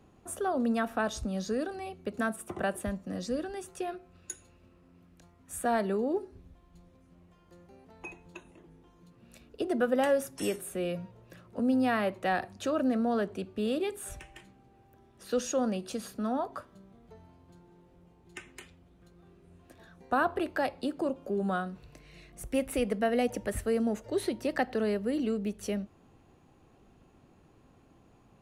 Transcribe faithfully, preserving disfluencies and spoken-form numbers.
Масло у меня фарш не жирный, пятнадцать процентов жирности. Солю. И добавляю специи. У меня это черный молотый перец, сушеный чеснок, паприка и куркума. Специи добавляйте по своему вкусу, те, которые вы любите.